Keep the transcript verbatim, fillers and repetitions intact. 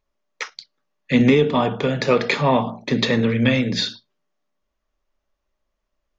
A nearby burnt-out car contained the remains.